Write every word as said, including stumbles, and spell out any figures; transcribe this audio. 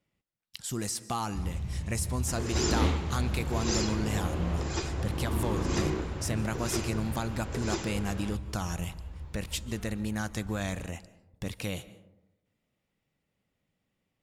Sulle spalle responsabilità anche quando non le hanno, perché a volte sembra quasi che non valga più la pena di lottare per determinate guerre, perché